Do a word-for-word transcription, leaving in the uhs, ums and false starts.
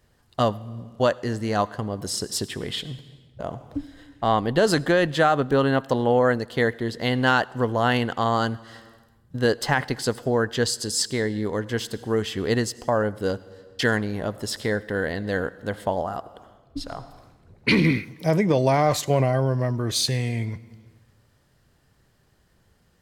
of what is the outcome of the situation. So um, it does a good job of building up the lore and the characters and not relying on the tactics of horror just to scare you or just to gross you. It is part of the journey of this character and their, their fallout. So I think the last one I remember seeing